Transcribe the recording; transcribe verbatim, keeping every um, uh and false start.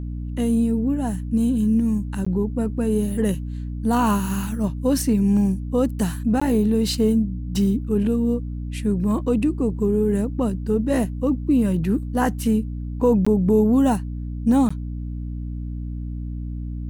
ẹyin wúrà ní inú àgò pẹ́pẹ́yẹ rẹ̀ láàárọ̀, ó sì mú un, ó tà á. Báyìí ló ṣe di olówó, ṣùgbọ́n ojúkòkòrò rẹ̀ pọ̀ tó bẹ́ẹ̀ ó gbìyànjú láti kó gbogbo wúrà náà